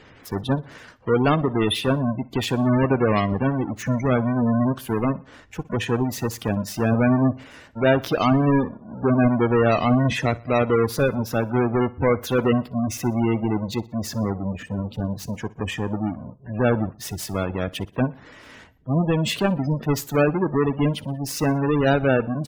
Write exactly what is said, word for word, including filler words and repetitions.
Sevcan, Hollanda'da yaşayan, ilk yaşamına orada devam eden ve üçüncü albümü yayınlamak üzere olan çok başarılı bir ses kendisi. Yani ben hani belki aynı dönemde veya aynı şartlarda olsa mesela Gregory Porter'a denk bir seviyeye gelebilecek bir isim olduğunu düşünüyorum kendisinin. Çok başarılı bir, güzel bir sesi var gerçekten. Bunu demişken bizim festivalde de böyle genç müzisyenlere yer verdiğimiz